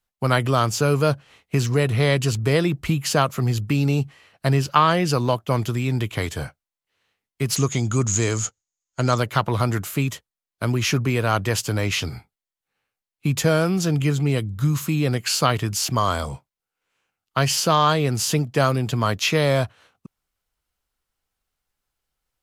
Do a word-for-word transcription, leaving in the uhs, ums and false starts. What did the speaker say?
When I glance over, his red hair just barely peeks out from his beanie, and his eyes are locked onto the indicator. It's looking good, Viv. Another couple hundred feet, and we should be at our destination. He turns and gives me a goofy and excited smile. I sigh and sink down into my chair,